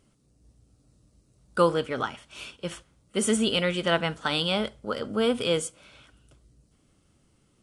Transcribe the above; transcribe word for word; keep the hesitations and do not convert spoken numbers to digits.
go live your life. If this is the energy that I've been playing it with, is